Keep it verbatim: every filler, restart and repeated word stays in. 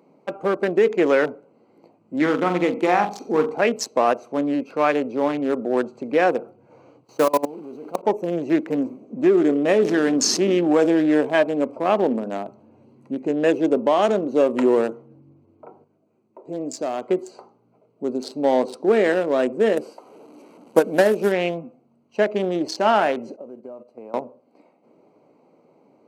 perpendicular, you're going to get gaps or tight spots when you try to join your boards together. So there's a couple things you can do to measure and see whether you're having a problem or not. You can measure the bottoms of your pin sockets with a small square like this, but measuring, checking the sides of a dovetail,